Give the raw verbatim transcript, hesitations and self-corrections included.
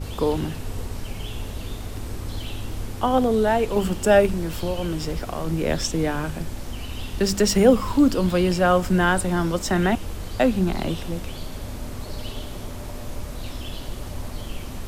komen. Allerlei overtuigingen vormen zich al in die eerste jaren. Dus het is heel goed om voor jezelf na te gaan, wat zijn mijn overtuigingen eigenlijk?